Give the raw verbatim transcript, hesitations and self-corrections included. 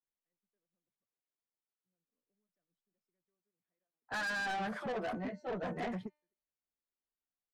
え例えばなんだろう、なんだろう、おもちゃの引き出しが上手に入らないとか、ああ、そうだね、そうだね。